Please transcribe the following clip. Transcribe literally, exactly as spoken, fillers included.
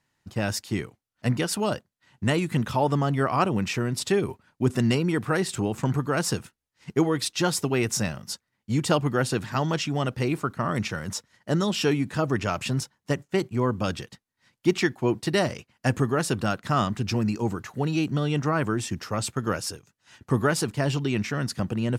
Podcast Q. And guess what? Now you can call them on your auto insurance too with the Name Your Price tool from Progressive. It works just the way it sounds. You tell Progressive how much you want to pay for car insurance, and they'll show you coverage options that fit your budget. Get your quote today at Progressive dot com to join the over twenty-eight million drivers who trust Progressive. Progressive Casualty Insurance Company and